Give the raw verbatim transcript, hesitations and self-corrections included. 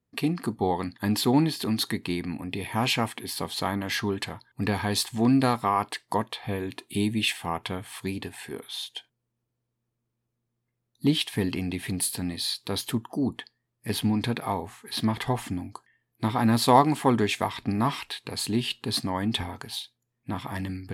Kind geboren, ein Sohn ist uns gegeben, und die Herrschaft ist auf seiner Schulter, und er heißt Wunderrat, Gottheld, ewig Vater, Friedefürst. Licht fällt in die Finsternis, das tut gut, es muntert auf, es macht Hoffnung. Nach einer sorgenvoll durchwachten Nacht das Licht des neuen Tages. Nach einem